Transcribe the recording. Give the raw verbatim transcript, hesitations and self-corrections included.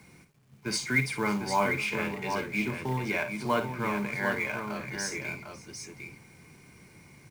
The Streets Run watershed is a beautiful yet flood-prone area of the city.